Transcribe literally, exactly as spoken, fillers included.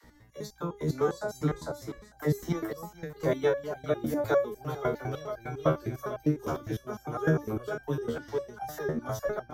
Esto, esto es así, es así. Es cierto que ahí había planificado una vaca, una vaca, una vaca, una vaca, una vaca, no se puede, se puede hacer más acá.